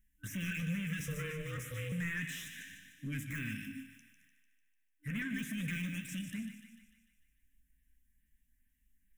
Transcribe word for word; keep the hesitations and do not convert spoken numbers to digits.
So I believe this is a match with God. Have you ever wrestled with God about something?